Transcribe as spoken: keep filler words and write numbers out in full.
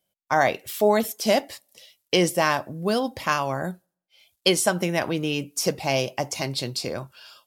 All right. Fourth tip is that willpower is something that we need to pay attention to.